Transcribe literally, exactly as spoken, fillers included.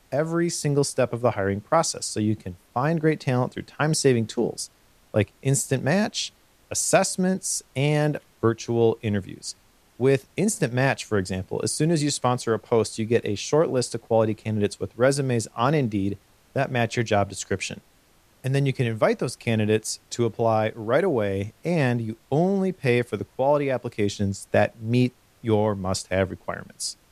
every single step of the hiring process so you can find great talent through time-saving tools like Instant Match, assessments, and virtual interviews. With Instant Match, for example, as soon as you sponsor a post, you get a short list of quality candidates with resumes on Indeed that match your job description. And then you can invite those candidates to apply right away, and you only pay for the quality applications that meet your must-have requirements.